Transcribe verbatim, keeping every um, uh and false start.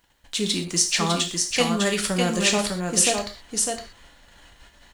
Duty discharged, discharged, getting ready for another shot, for another he shot, said, he said.